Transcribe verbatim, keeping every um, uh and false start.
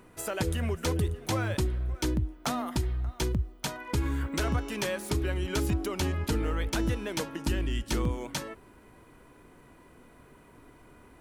Salaki Mudoki, ouais. Ah. Merabaki ne supiang ilo sitoni tunore. Ajen nengo bijeni jo.